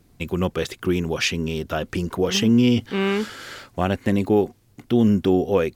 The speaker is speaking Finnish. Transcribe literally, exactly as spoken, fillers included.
niin kuin nopeasti greenwashingia tai pinkwashingia, mm. vaan että ne niin kuin tuntuu oikein.